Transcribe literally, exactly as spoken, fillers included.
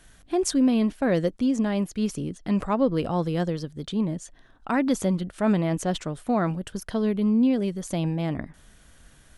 Hence we may infer that these nine species, and probably all the others of the genus, are descended from an ancestral form which was colored in nearly the same manner.